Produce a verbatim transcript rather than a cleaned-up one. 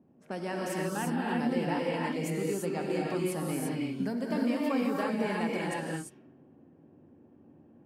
Tallados en mármol y madera en el estudio de Gabriel Ponzanelli, donde también fue ayudante en la trans